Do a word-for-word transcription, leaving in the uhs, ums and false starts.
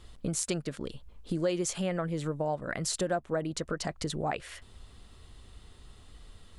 Instinctively, he laid his hand on his revolver and stood up ready to protect his wife.